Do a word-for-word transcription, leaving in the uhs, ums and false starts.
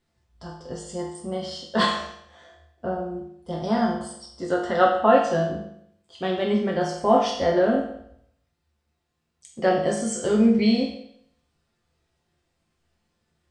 das ist jetzt nicht ähm, der Ernst dieser Therapeutin. Ich meine, wenn ich mir das vorstelle, dann ist es irgendwie